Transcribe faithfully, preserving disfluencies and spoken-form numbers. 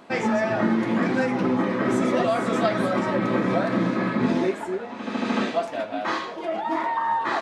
Thanks, man. This is what ours was like last year. What? Did they see it? They must have had it.